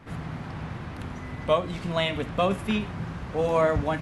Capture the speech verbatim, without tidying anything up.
Both, you can land with both feet or one